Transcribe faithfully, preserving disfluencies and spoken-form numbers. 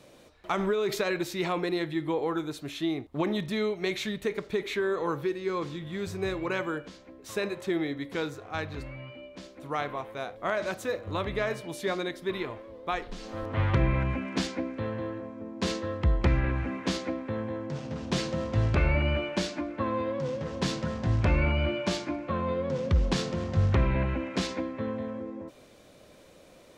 I'm really excited to see how many of you go order this machine. When you do, make sure you take a picture or a video of you using it, whatever. Send it to me because I just thrive off that. All right, that's it. Love you guys. We'll see you on the next video. Bye.